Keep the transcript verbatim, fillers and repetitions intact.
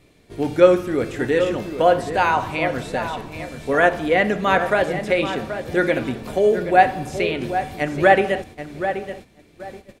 We'll go through a traditional Bud-style hammer session, where at the end of my presentation, they're going to be cold, wet, and sandy, and ready to, and ready to, and ready to.